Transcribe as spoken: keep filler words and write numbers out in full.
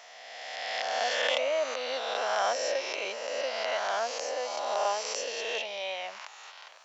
тринадцать двадцать двадцать три